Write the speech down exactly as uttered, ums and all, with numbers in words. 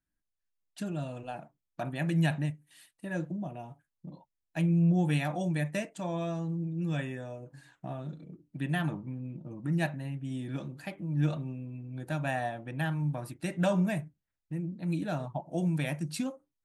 trước là là bán vé bên Nhật này, thế là cũng bảo là ờ, anh mua vé ôm vé Tết cho người ờ, ờ, Việt Nam ở ở bên Nhật này, vì lượng khách lượng người ta về Việt Nam vào dịp Tết đông ấy, nên em nghĩ là họ ôm vé từ trước.